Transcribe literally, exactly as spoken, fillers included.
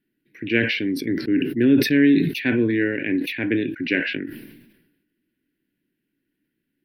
Projections include military, cavalier, and cabinet projection.